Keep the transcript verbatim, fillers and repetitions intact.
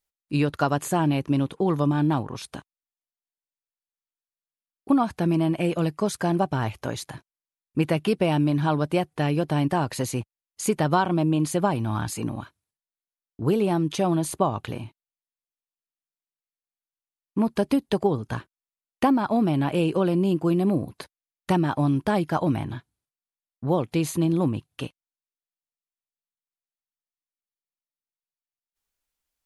jotka ovat saaneet minut ulvomaan naurusta. Unohtaminen ei ole koskaan vapaaehtoista. Mitä kipeämmin haluat jättää jotain taaksesi, sitä varmemmin se vainoaa sinua. William Jonas Barclay. Mutta tyttö kulta, tämä omena ei ole niin kuin ne muut. Tämä on taikaomena. Walt Disneyn lumikki.